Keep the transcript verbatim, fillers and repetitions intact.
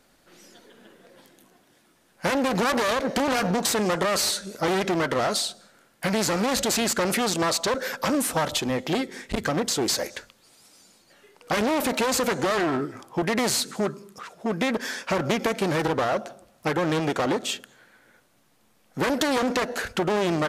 And they go there, two lakh books in Madras, I I T Madras, and he's amazed to see his confused master. Unfortunately, he commits suicide. I know of a case of a girl who did, his, who, who did her B Tech in Hyderabad, I don't name the college, went to M Tech to do in